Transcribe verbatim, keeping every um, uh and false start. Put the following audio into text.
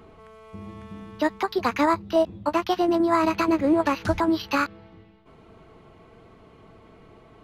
ちょっと気が変わって、織田家攻めには新たな軍を出すことにした。